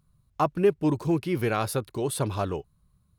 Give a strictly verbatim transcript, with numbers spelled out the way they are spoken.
اپنے پرکھوں کی وراثت کو سنبھالو۔